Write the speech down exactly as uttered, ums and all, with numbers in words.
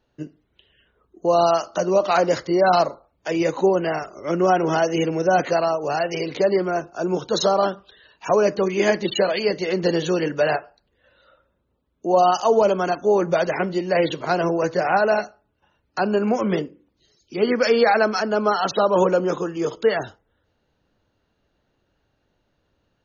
وقد وقع الاختيار أن يكون عنوان هذه المذاكرة وهذه الكلمة المختصرة حول التوجيهات الشرعية عند نزول البلاء. وأول ما نقول بعد حمد الله سبحانه وتعالى أن المؤمن يجب أن يعلم أن ما أصابه لم يكن ليخطئه،